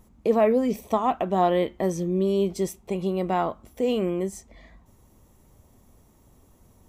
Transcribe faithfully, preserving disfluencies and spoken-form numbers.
if I really thought about it as me just thinking about things,